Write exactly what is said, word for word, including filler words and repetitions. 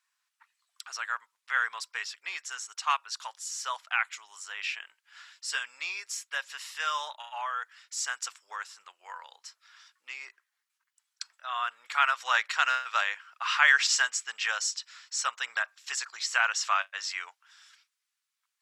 as like our very most basic needs, as the top is called self-actualization. So needs that fulfill our sense of worth in the world. Need on kind of like kind of a, a higher sense than just something that physically satisfies you.